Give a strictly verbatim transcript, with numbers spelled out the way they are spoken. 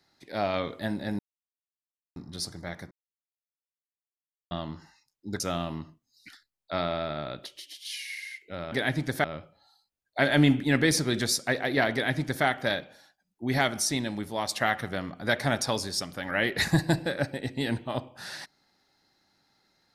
uh, and and just looking back at um, the um, uh, uh, again, I think the fact, uh, I, I mean, you know, basically just, I, I yeah, again, I think the fact that we haven't seen him, we've lost track of him, that kind of tells you something, right? You know.